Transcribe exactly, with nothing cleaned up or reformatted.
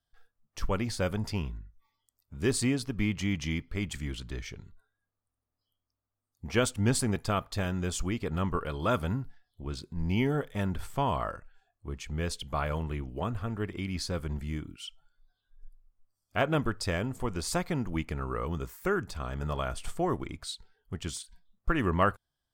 twenty seventeen. This is the B G G Page Views edition. Just missing the top ten this week at number eleven was Near and Far, which missed by only one hundred eighty-seven views. At number ten, for the second week in a row and the third time in the last four weeks, which is pretty remarkable.